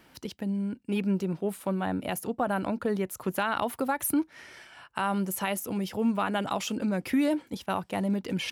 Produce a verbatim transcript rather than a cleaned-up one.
Ich bin neben dem Hof von meinem erst Opa, dann Onkel, jetzt Cousin aufgewachsen. Das heißt, um mich rum waren dann auch schon immer Kühe. Ich war auch gerne mit im Stall.